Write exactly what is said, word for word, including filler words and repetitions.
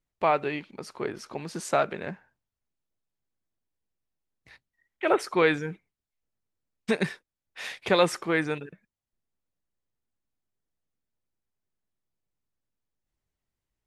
Ocupado aí com as coisas, como se sabe, né? Aquelas coisas. Aquelas coisas, né?